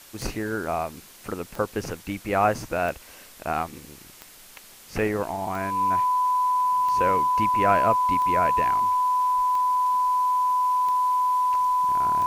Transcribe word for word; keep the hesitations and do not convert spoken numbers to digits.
here um, for the purpose of D P I, so that um, say you're on, so D P I up, D P I down. Uh,